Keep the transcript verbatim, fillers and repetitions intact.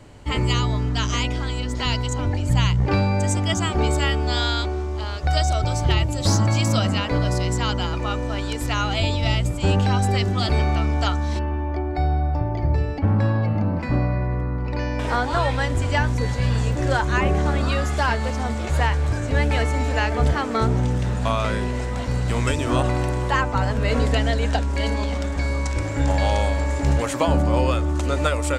参加我们的 Icon U Star 歌唱比赛。这次歌唱比赛呢，呃，歌手都是来自十几所加州的学校的，包括 U C L A、U S C、Cal State Fullerton 等等。呃，那我们即将组织一个 Icon U Star 歌唱比赛，请问你有兴趣来观看吗？呃，有美女吗？大把的美女在那里等着你。哦，我是帮我朋友问，那那有帅